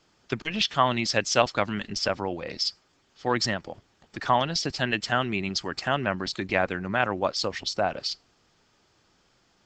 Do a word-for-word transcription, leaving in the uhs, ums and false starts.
The British colonies had self-government in several ways. For example, the colonists attended town meetings where town members could gather no matter what social status.